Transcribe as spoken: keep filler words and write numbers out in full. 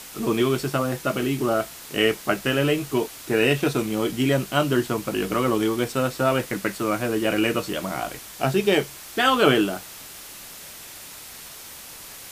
Lo único que se sabe de esta película es parte del elenco, que de hecho se unió Gillian Anderson, pero yo creo que lo único que se sabe es que el personaje de Jared Leto se llama Ares. Así que tengo que verla.